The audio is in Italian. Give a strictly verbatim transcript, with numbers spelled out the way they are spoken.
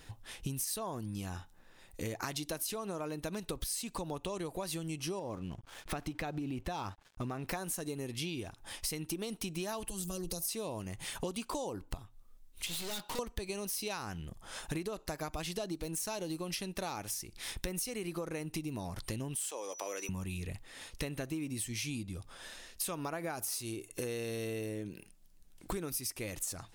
insonnia, eh, agitazione o rallentamento psicomotorio quasi ogni giorno, faticabilità, mancanza di energia, sentimenti di autosvalutazione o di colpa. Ci si dà colpe che non si hanno, ridotta capacità di pensare o di concentrarsi, pensieri ricorrenti di morte, non solo paura di morire, tentativi di suicidio. Insomma, ragazzi, eh, qui non si scherza.